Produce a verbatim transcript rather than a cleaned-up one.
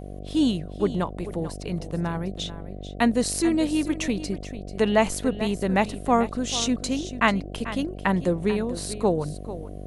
he would not be forced into the marriage, and the sooner he retreated, the less would be the metaphorical shooting and kicking and the real scorn.